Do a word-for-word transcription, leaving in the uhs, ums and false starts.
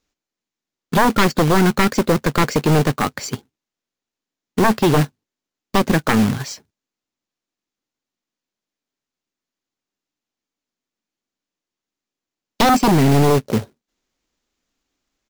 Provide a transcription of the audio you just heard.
Julkaistu vuonna kaksituhattakaksikymmentäkaksi. Lukija Petra Kangas. Ensimmäinen luku.